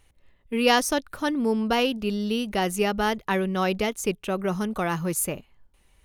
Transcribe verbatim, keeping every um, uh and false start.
ৰিয়াসতখন মুম্বাই, দিল্লী, গাজিয়াবাদ আৰু নয়ডাত চিত্ৰগ্ৰহণ কৰা হৈছে।